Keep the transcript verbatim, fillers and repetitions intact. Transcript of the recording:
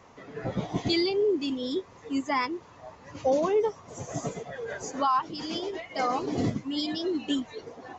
Kilindini is an Old Swahili term meaning deep.